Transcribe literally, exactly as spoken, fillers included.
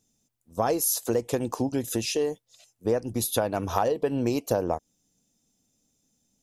Weißflecken-Kugelfische werden bis zu einem halben Meter lang.